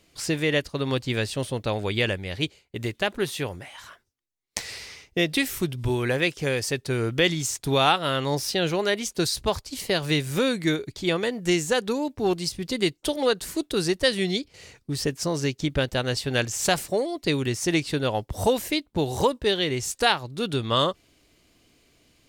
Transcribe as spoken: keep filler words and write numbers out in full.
C V et lettres de motivation sont à envoyer à la mairie d'Étaples-sur-Mer. Et du football, avec cette belle histoire, un ancien journaliste sportif, Hervé Veugue, qui emmène des ados pour disputer des tournois de foot aux États-Unis, où sept cents équipes internationales s'affrontent et où les sélectionneurs en profitent pour repérer les stars de demain.